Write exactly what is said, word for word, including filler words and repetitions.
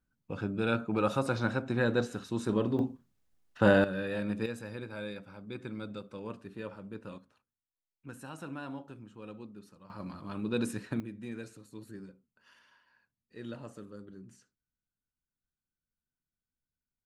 واخد بالك، وبالاخص عشان اخدت فيها درس خصوصي برضو. فيعني هي سهلت عليا، فحبيت الماده، اتطورت فيها وحبيتها اكتر. بس حصل معايا موقف مش ولا بد بصراحه مع, مع المدرس اللي كان بيديني درس خصوصي ده. ايه اللي حصل بقى يا برنس؟